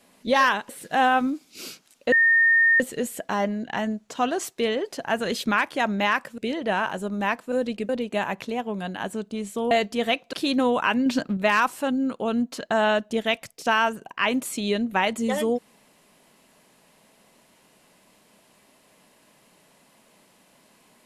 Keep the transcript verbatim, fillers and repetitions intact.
Ja, es, ähm, es ist ein, ein tolles Bild. Also ich mag ja Merkbilder, also merkwürdige würdige Erklärungen, also die so äh, direkt Kino anwerfen und äh, direkt da einziehen, weil sie ja. so